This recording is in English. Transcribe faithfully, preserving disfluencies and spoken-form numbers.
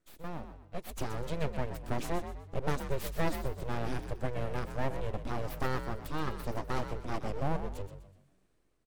Hmm, it's challenging and brings pressure. It must be stressful to know you have to bring in enough revenue to pay your staff on time so that they can pay their mortgages.